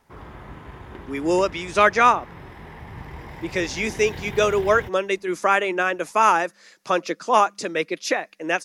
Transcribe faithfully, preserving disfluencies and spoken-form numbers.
We will abuse our job because you think you go to work Monday through Friday, nine to five, punch a clock to make a check. And that's